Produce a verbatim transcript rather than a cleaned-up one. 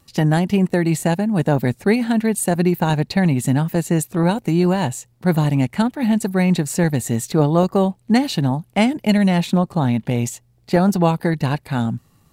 In nineteen thirty-seven, with over three hundred seventy-five attorneys in offices throughout the U S, providing a comprehensive range of services to a local, national, and international client base. Jones Walker dot com.